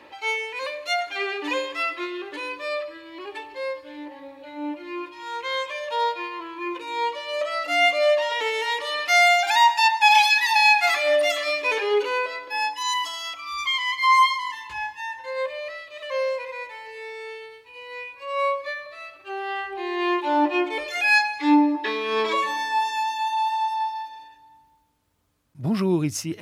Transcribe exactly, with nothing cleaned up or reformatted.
Bonjour, ici